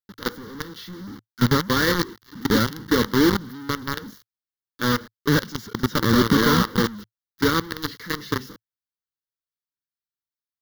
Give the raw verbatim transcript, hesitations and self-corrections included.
als ein Unentschieden, mhm. weil ja. der Boden, wie man weiß, äh, das, das hat man mitbekommen. Ja, und wir haben nämlich kein schlechtes